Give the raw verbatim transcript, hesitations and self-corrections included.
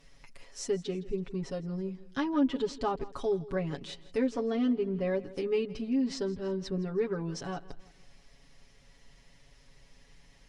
said J. Pinkney suddenly. "I want you to stop at Cold Branch. There's a landing there that they made to use sometimes when the river was up."